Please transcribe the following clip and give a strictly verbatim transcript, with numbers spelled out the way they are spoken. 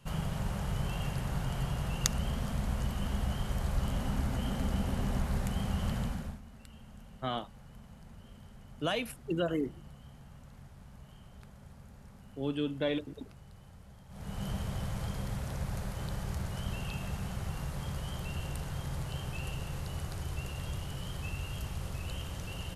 हाँ, life is a race. वो जो डायलॉग,